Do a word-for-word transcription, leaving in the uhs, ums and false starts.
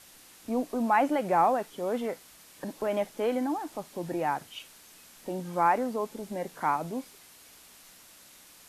E o, o mais legal é que hoje o N F T ele não é só sobre arte. Tem vários outros mercados